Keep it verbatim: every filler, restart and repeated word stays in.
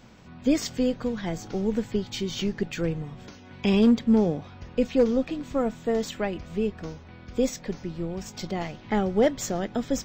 This vehicle has all the features you could dream of, and more. If you're looking for a first-rate vehicle, this could be yours today. Our website offers